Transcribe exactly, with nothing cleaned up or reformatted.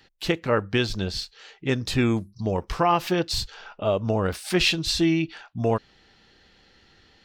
kick our business into more profits, uh, more efficiency, more